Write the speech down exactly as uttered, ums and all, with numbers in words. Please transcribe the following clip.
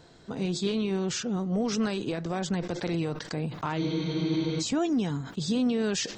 генію ж мужнай і адважнай патрыёткай. А сёння генію ж